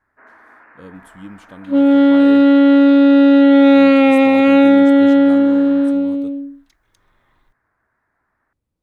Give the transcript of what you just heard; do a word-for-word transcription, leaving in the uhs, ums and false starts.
ähm, zu jedem Stand mal vorbei. Und es dauert dann dementsprechend lange und so hat das